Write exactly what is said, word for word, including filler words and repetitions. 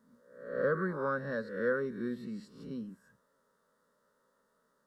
Everyone has Barry Busey's teeth.